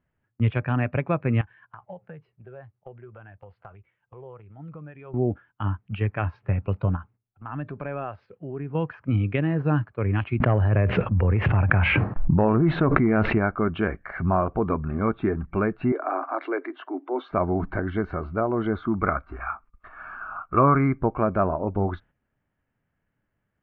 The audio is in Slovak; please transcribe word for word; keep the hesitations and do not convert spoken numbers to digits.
Nečakané prekvapenia a opäť dve obľúbené postavy, Lori Montgomeryovú a Jacka Stapletona. Máme tu pre vás úryvok z knihy Genéza, ktorý načítal herec Boris Farkaš. Bol vysoký asi ako Jack, mal podobný odtieň pleti a atletickú postavu, takže sa zdalo, že sú bratia. Lori pokladala oboch